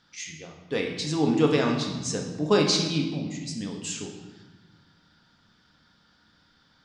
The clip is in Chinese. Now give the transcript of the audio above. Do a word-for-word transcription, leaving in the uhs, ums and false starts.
需要。对，其实我们就非常谨慎，不会轻易布局是没有错。